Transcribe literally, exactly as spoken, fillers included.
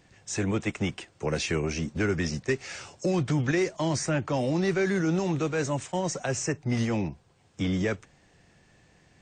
C'est le mot technique pour la chirurgie de l'obésité, ont doublé en cinq ans. On évalue le nombre d'obèses en France à sept millions. Il y a